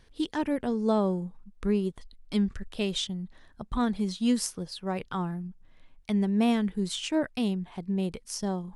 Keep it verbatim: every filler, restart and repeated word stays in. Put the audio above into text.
He uttered a low, breathed imprecation upon his useless right arm, and the man whose sure aim had made it so